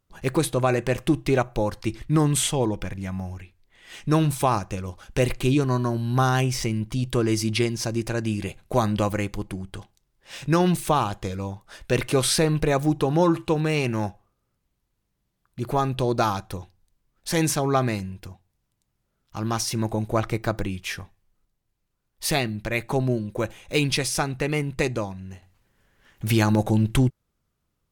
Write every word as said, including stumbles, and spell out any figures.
E questo vale per tutti i rapporti, non solo per gli amori. Non fatelo, perché io non ho mai sentito l'esigenza di tradire quando avrei potuto. Non fatelo, perché ho sempre avuto molto meno di quanto ho dato, senza un lamento, al massimo con qualche capriccio. Sempre e comunque e incessantemente donne. Vi amo con tutto